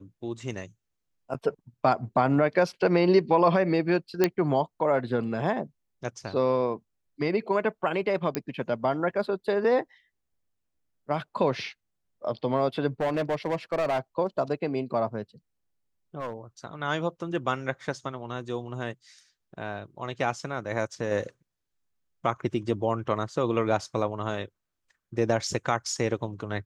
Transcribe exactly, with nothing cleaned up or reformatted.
বুঝি নাই। আচ্ছা, বা- বানরাকাশটা মেইনলি বলা হয় মেবি হচ্ছে যে একটু মক করার জন্য, হ্যাঁ। আচ্ছা। তো মেবি কোন একটা প্রাণী টাইপ হবে কিছুটা। বানরাকাশ হচ্ছে যে রাক্ষস, আর তোমার হচ্ছে যে বনে বসবাস করা রাক্ষস, তাদেরকে মিন করা হয়েছে। ও আচ্ছা, মানে আমি ভাবতাম যে বান রাক্ষস মানে মনে হয় যে ও মনে হয় আহ অনেকে আছে না, দেখা যাচ্ছে প্রাকৃতিক যে বন টন আছে ওগুলোর গাছপালা মনে হয় দেদারসে কাটছে, এরকম কোন